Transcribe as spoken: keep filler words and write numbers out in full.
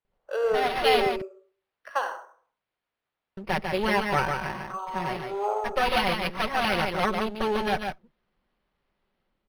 เออจริงค่ะจัดได้ยากกว่าใช่ตัวใหญ่เขาเท่าไหร่หรอกเราไม่ตูนแบบ